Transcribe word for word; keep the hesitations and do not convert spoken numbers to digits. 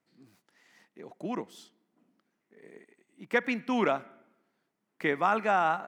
eh, oscuros. Eh, ¿Y qué pintura que valga